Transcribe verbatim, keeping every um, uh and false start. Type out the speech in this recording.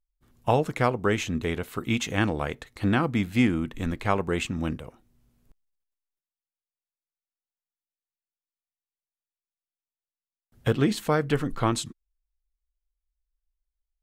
All the calibration data for each analyte can now be viewed in the calibration window. At least five different concentrations